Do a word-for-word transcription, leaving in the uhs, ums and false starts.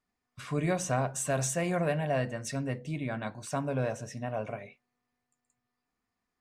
Furiosa, Cersei ordena la detención de Tyrion acusándolo de asesinar al rey.